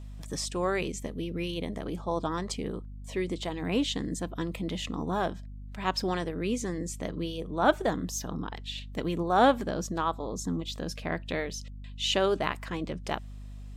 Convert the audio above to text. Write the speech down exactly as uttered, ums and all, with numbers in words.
of the stories that we read and that we hold on to through the generations of unconditional love. Perhaps one of the reasons that we love them so much, that we love those novels in which those characters show that kind of depth.